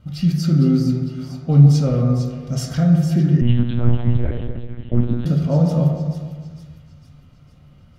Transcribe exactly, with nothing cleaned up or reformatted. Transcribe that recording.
zu lösen und äh, das kann, finde ich, Vertrauensaufbau